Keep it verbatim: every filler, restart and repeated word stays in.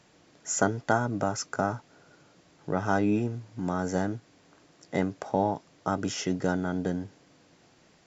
Santha Bhaskar Rahayu Mahzam and Paul Abisheganaden